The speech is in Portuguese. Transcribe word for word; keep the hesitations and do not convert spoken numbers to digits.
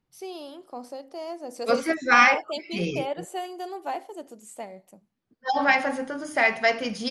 Sim, com certeza. Se você Você vai incentivar o tempo correr, inteiro, você ainda não vai fazer tudo certo. não vai fazer tudo certo, vai ter dia